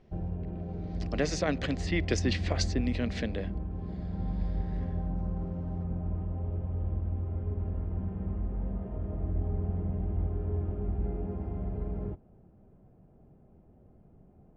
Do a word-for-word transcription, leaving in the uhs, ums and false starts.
Und das ist ein Prinzip, das ich faszinierend finde.